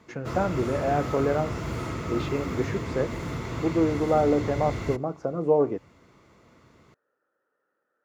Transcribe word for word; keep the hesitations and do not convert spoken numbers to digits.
düşünsen bile eğer tolerans eşiğin düşükse bu duygularla temas kurmak sana zor gelir.